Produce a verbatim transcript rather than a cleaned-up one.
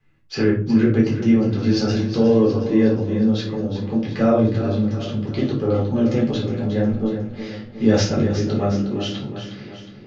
se ve muy repetitivo, entonces hacer todos los días lo mismo es como muy complicado y tal vez me costó un poquito, pero con el tiempo se fue cambiando y hasta le fui tomando el gusto.